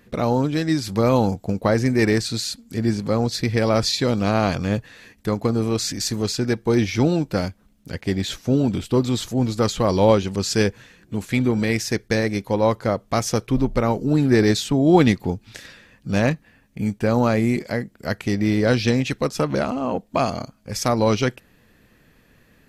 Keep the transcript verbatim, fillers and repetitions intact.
para onde eles vão, com quais endereços eles vão se relacionar, né? Então, quando você, se você depois junta aqueles fundos, todos os fundos da sua loja, você no fim do mês você pega e coloca, passa tudo para um endereço único, né? Então aí a, aquele agente pode saber, ah, opa, essa loja aqui